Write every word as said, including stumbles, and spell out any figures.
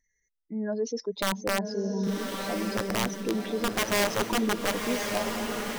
No sé si escuchaste hace unos años atrás que incluso pasaba eso con deportistas